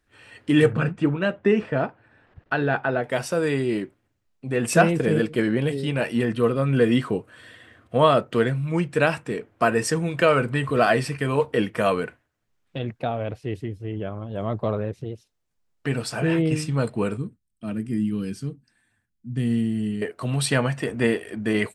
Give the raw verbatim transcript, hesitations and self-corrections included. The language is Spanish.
y le Ujú. partió una teja a la, a la casa de, del Sí, sastre, del sí, que vivía en la sí. esquina, y el Jordan le dijo, Joa, tú eres muy traste, pareces un cavernícola. Ahí se quedó el caber. El cover, sí, sí, sí, ya, me- ya me acordé, sí. Pero ¿sabes a qué sí Sí. me acuerdo? Ahora que digo eso, de, ¿cómo se llama este? De, de